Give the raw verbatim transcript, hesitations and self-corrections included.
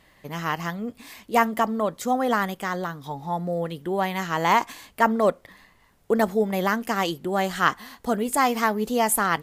นะคะทั้งยังกำหนดช่วงเวลาในการหลั่งของฮอร์โมนอีกด้วยนะคะและกำหนดอุณหภูมิในร่างกายอีกด้วยค่ะผลวิจัยทางวิทยาศาสตร์